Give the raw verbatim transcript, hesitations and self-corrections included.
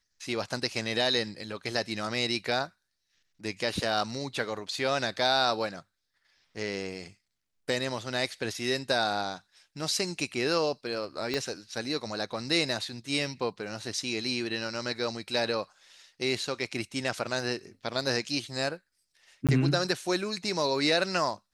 sí, bastante general en, en lo que es Latinoamérica, de que haya mucha corrupción. Acá, bueno, eh, tenemos una expresidenta, no sé en qué quedó, pero había sal- salido como la condena hace un tiempo, pero no sé, sigue libre, no, no me quedó muy claro eso, que es Cristina Fernández, Fernández de Kirchner, que Ujú. justamente fue el último gobierno